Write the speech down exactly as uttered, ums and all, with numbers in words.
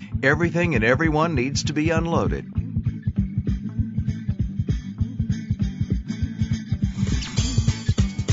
Everything and everyone needs to be unloaded.